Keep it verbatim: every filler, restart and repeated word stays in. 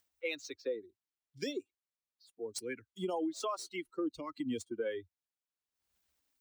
and six eighty. The sports leader. You know, we saw Steve Kerr talking yesterday